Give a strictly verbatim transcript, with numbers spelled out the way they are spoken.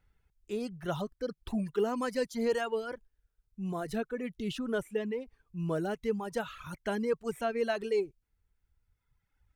एक ग्राहक तर थुंकला माझ्या चेहऱ्यावर. माझ्याकडे टिश्यू नसल्याने मला ते माझ्या हाताने पुसावे लागले.